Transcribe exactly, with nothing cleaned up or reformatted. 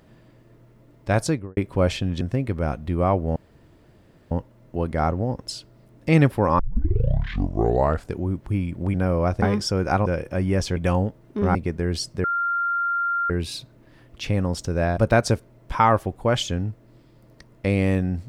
That's a great question to think about. Do I want what God wants? And if we're on real life that we, we, we know, I think, right. So I don't, a, a yes or don't, mm-hmm. right? There's, there, there's channels to that, but that's a powerful question. And